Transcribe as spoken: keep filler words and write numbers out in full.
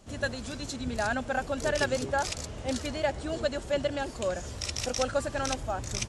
dei giudici di Milano per raccontare la verità e impedire a chiunque di offendermi ancora per qualcosa che non ho fatto.